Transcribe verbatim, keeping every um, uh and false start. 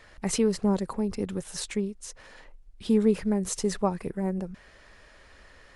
As he was not acquainted with the streets, he recommenced his walk at random.